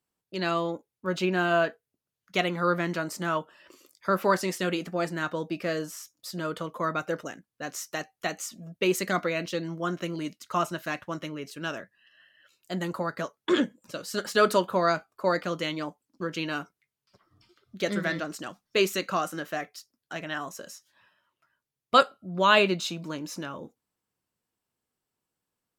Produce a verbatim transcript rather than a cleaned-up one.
you know, Regina getting her revenge on Snow, her forcing Snow to eat the poison apple because Snow told Cora about their plan. That's that that's basic comprehension. One thing leads cause and effect. One thing leads to another. And then Cora killed. so Snow told Cora. Cora killed Daniel. Regina gets mm-hmm. revenge on Snow. Basic cause and effect, like, analysis. But why did she blame Snow?